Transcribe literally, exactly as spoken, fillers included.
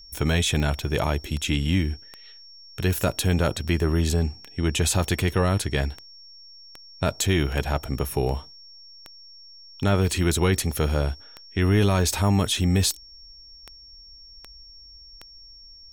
information out of the I P G U, but if that turned out to be the reason, he would just have to kick her out again. That too had happened before. Now that he was waiting for her, he realized how much he missed